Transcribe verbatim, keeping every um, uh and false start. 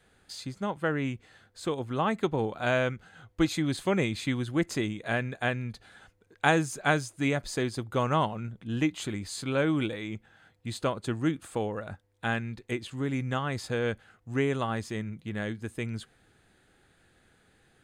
she's not very sort of likable, um, but she was funny. She was witty, and and as as the episodes have gone on, literally slowly, you start to root for her, and it's really nice her realizing, you know, the things.